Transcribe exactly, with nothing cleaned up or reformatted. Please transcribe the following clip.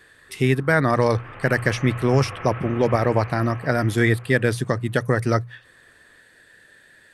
hétben arról Kerekes Miklóst, lapunk globál rovatának elemzőjét kérdezzük, aki gyakorlatilag